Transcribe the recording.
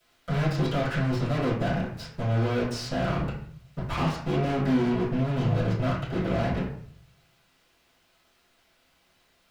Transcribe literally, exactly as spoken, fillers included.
Perhaps this doctrine is another balance in the word's sound, or possibly may be with meaning that is not to be divided.